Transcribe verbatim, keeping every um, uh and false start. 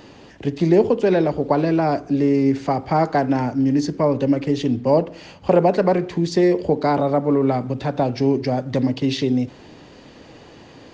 Re tlile go tswelela go kwalela lefapha kana Municipal Demarcation Board gore ba tle ba re thuse go ka rarabolola bothata jo jwa demarcation.